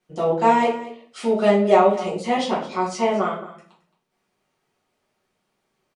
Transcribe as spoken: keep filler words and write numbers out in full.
道街附近有停車場泊車嗎